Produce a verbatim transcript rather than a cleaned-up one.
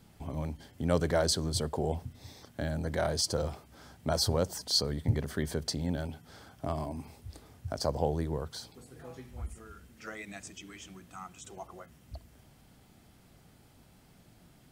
When you know the guys who lose their cool and the guys to mess with, so you can get a free fifteen, and um, that's how the whole league works. What's the coaching point for Dre in that situation with Dom, just to walk away?